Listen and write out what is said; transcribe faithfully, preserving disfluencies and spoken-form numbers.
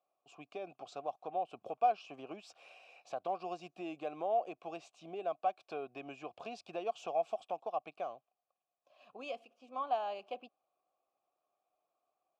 ce week-end pour savoir comment se propage ce virus, sa dangerosité également, et pour estimer l'impact des mesures prises, qui d'ailleurs se renforcent encore à Pékin. Hein. Oui, effectivement, la capitale